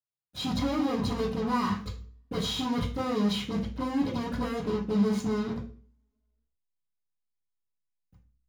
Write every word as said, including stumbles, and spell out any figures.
She told him to make a raft that she would furnish with food and clothing for his need.